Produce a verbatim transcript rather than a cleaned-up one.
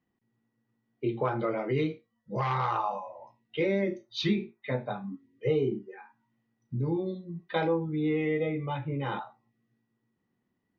Y cuando la vi, ¡wow! ¡Qué chica tan bella! Nunca lo hubiera imaginado.